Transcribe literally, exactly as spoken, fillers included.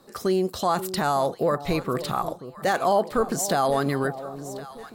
clean cloth towel or paper towel. That all-purpose towel on your